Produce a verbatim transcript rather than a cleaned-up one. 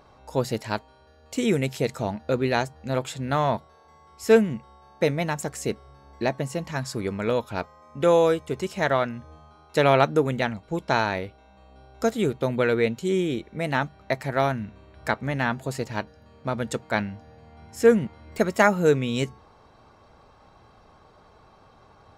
โคเซทัสที่อยู่ในเขตของเออร์บิลัสนรกชั้นนอกซึ่งเป็นแม่น้ำศักดิ์สิทธิ์และเป็นเส้นทางสู่ยมโลกครับโดยจุดที่แครอนจะรอรับดวงวิญญาณของผู้ตายก็จะอยู่ตรงบริเวณที่แม่น้ำแอคคารอนกับแม่น้ำโคเซทัสมาบรรจบกันซึ่งเทพเจ้าเฮอร์มีส